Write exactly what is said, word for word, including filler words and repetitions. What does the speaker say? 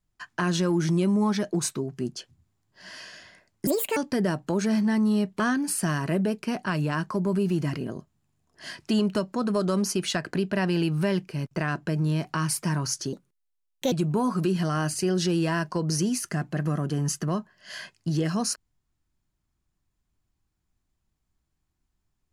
a že už nemôže ustúpiť. Získal teda požehnanie, Pán sa Rebeke a Jákobovi vydaril. Týmto podvodom si však pripravili veľké trápenie a starosti. Keď Boh vyhlásil, že Jákob získa prvorodenstvo, jeho